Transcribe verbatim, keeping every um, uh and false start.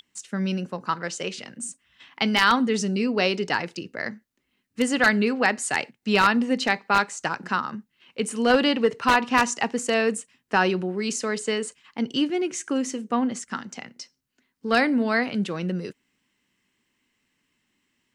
for meaningful conversations. And now there's a new way to dive deeper. Visit our new website, beyond the checkbox dot com. It's loaded with podcast episodes, valuable resources, and even exclusive bonus content. Learn more and join the movement.